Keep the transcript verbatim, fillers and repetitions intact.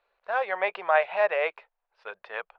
Now you're making my head ache, said Tip.